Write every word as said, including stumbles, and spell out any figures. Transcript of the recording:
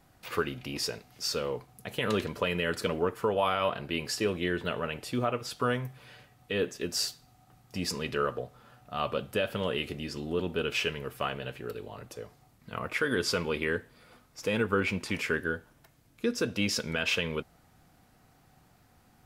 pretty decent. So I can't really complain there. It's going to work for a while, and being steel gears, not running too hot of a spring, it's, it's decently durable. Uh, but definitely it could use a little bit of shimming refinement if you really wanted to. Now our trigger assembly here, standard version two trigger, gets a decent meshing with